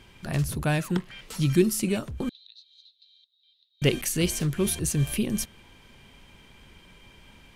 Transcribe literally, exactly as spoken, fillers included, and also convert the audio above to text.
einzugreifen, die günstiger und der X sechzehn Plus ist empfehlenswert.